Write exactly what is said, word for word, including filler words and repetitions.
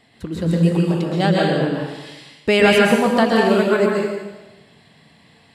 solución técnico-matrimonial, pero así como tal, que yo recuerdo que